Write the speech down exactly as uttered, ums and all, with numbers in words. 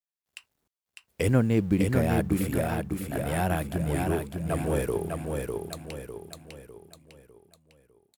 Eno nĩ mbirika ya ndubia na nĩ ya rangi mwerũ na mwerũ.